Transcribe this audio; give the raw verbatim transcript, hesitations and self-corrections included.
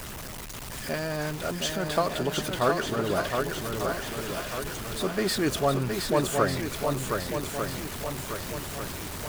And I'm just going to tell it to look at the target right away. Target right away. So basically, it's one one frame. It's one frame. One frame. One frame. One frame.